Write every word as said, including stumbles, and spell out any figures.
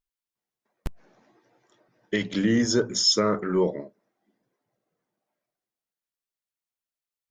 Église Saint-Laurent.